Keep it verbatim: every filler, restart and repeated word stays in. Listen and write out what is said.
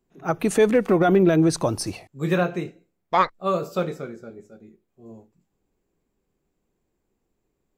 आपकी favourite programming language कौन सी है? Gujarati. Oh sorry sorry sorry sorry